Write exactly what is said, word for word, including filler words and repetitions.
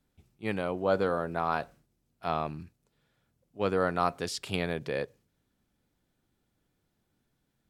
you know, whether or not, um, whether or not this candidate